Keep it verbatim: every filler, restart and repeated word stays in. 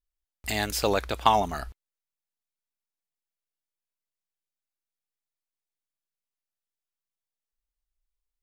and select a polymer.